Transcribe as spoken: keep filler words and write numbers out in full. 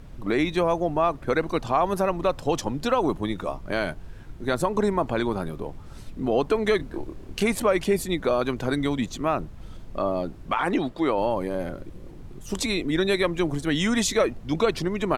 레이저하고 막 별의별 걸 다 하는 사람보다 더 젊더라고요 보니까. 예, 그냥 선크림만 바르고 다녀도 뭐 어떤 게 케이스 바이 케이스니까 좀 다른 경우도 있지만 어, 많이 웃고요. 예, 솔직히 이런 얘기하면 좀 그렇지만 이유리 씨가 눈가에 주름이 좀